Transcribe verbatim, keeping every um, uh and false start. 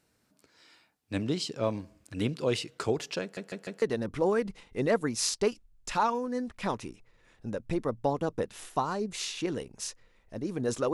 Nämlich, ähm, nehmt euch CodeJack. And employed in every state, town and county. And the paper bought up at five shillings. And even as low